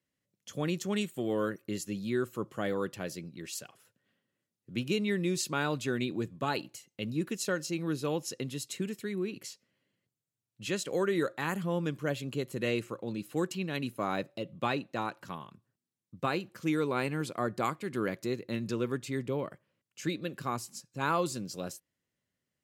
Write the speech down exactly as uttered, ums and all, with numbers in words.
twenty twenty-four is the year for prioritizing yourself. Begin your new smile journey with Byte, and you could start seeing results in just two to three weeks. Just order your at-home impression kit today for only fourteen ninety-five at byte dot com. Byte clear liners are doctor-directed and delivered to your door. Treatment costs thousands less.